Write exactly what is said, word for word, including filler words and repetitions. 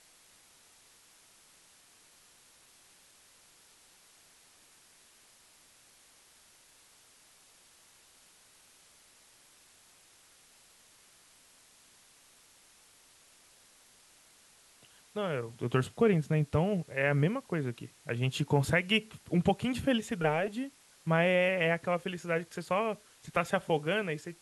Não, eu, eu torço pro Corinthians, né? Então é a mesma coisa aqui. A gente consegue um pouquinho de felicidade, mas é, é aquela felicidade que você só você tá se afogando, aí você